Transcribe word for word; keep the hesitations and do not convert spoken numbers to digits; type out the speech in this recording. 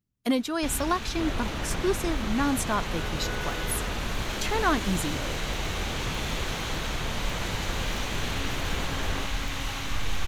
and enjoy a selection of exclusive non-stop vacation flights. Turn on Easy Mode.